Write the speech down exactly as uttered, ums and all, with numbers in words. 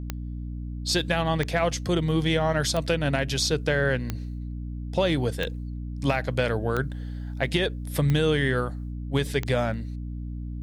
sit down on the couch, put a movie on or something, and I just sit there and play with it, lack of a better word. I get familiar with the gun.